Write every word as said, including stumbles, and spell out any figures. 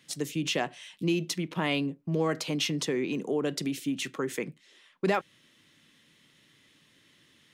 to the future need to be paying more attention to in order to be future-proofing. Without